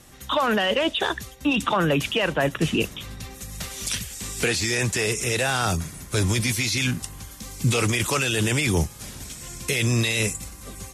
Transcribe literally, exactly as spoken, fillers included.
con la derecha y con la izquierda del presidente. Presidente, era pues muy difícil dormir con el enemigo. En... Eh...